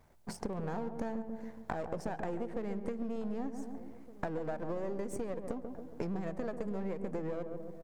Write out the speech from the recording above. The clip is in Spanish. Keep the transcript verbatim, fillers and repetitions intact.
astronauta, hay, o sea, hay diferentes líneas a lo largo del desierto. Imagínate la tecnología que debió